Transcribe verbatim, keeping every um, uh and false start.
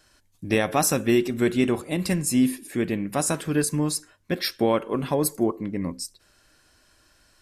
Der Wasserweg wird jedoch intensiv für den Wassertourismus mit Sport- und Hausbooten genutzt.